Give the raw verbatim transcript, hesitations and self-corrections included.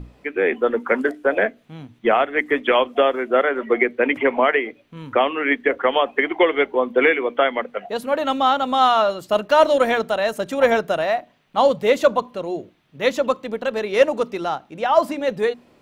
ಇದನ್ನು ಖಂಡಿಸ್ತಾನೆ. ಯಾರಕ್ಕೆ ಜವಾಬ್ದಾರರು ಇದ್ದಾರೆ ಅದ್ರ ಬಗ್ಗೆ ತನಿಖೆ ಮಾಡಿ ಕಾನೂನು ರೀತಿಯ ಕ್ರಮ ತೆಗೆದುಕೊಳ್ಬೇಕು ಅಂತ ಹೇಳಿ ಒತ್ತಾಯ ಮಾಡ್ತಾರೆ. ಎಸ್ ನೋಡಿ, ನಮ್ಮ ನಮ್ಮ ಸರ್ಕಾರದವರು ಹೇಳ್ತಾರೆ, ಸಚಿವರು ಹೇಳ್ತಾರೆ, ನಾವು ದೇಶಭಕ್ತರು, ದೇಶಭಕ್ತಿ ಬಿಟ್ರೆ ಬೇರೆ ಏನು ಗೊತ್ತಿಲ್ಲ. ಇದು ಯಾವ ಸೀಮೆ ದ್ವೇಷ